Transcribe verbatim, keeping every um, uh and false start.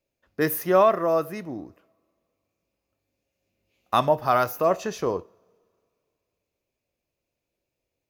بسیار راضی بود. اما پرستار چه شد؟